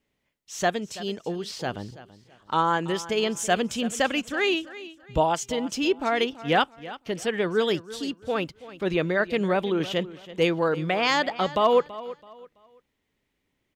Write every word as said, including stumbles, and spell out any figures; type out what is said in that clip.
seventeen oh seven. On this day in seventeen seventy-three, Boston Tea Party, yep, considered a really key point for the American Revolution. They were mad about